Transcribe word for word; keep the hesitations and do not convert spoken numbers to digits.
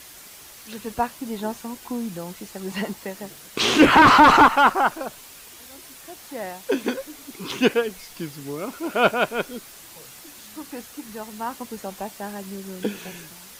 Je fais partie des gens sans couilles, donc si ça vous intéresse. J'en suis très fière. Excuse-moi. Je trouve que ce type de remarque, on peut s'en passer à Radio Lolo.